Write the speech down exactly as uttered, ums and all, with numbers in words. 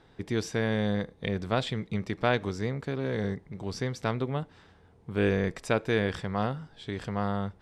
הייתי עושה דבש עם, עם טיפה אגוזים כאלה, גרוסים, סתם דוגמה, וקצת חמה, שהיא חמה